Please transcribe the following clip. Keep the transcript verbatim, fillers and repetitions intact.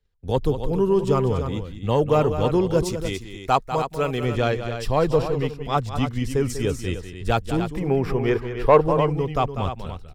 গত পনেরো জানুয়ারি নওগাঁর বদলগাছীতে তাপমাত্রা নেমে যায় ছয় দশমিক পাঁচ ডিগ্রি সেলসিয়াসে, যা চলতি মৌসুমের সর্বনিম্ন তাপমাত্রা।